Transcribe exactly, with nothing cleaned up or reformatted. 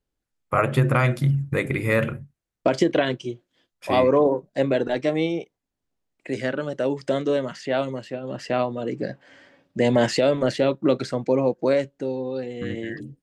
Parche tranqui, de Cris R. Parche tranqui. Ah, Sí. bro, en verdad que a mí Chris R me está gustando demasiado, demasiado, demasiado, marica. Demasiado, demasiado lo que son polos opuestos. eh, Ujú.